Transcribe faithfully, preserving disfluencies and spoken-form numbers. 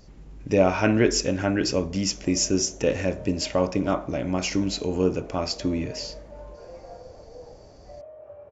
there are hundreds and hundreds of these places that have been sprouting up like mushrooms over the past two years